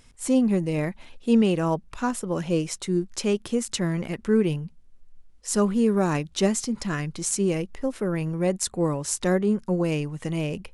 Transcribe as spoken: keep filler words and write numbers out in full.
Seeing her there, he made all possible haste to take his turn at brooding. So he arrived just in time to see a pilfering red squirrel starting away with an egg.